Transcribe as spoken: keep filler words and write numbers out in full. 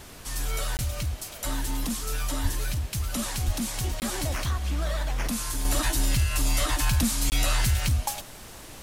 Becoming as popular.